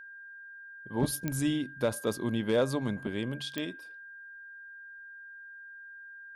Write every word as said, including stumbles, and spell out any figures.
Wussten Sie, dass das Universum in Bremen steht?